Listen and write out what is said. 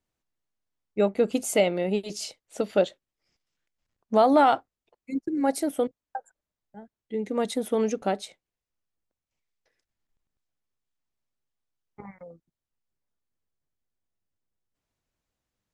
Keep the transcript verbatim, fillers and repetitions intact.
Yok yok, hiç sevmiyor. Hiç. Sıfır. Valla dünkü maçın sonu dünkü maçın sonucu kaç? Hmm.